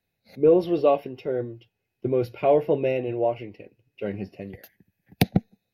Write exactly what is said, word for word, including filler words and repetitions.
Mills was often termed "the most powerful man in Washington" during his tenure.